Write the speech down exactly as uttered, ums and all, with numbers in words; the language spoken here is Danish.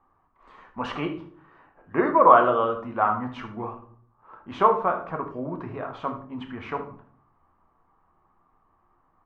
Måske løber du allerede de lange ture. I så fald kan du bruge det her som inspiration.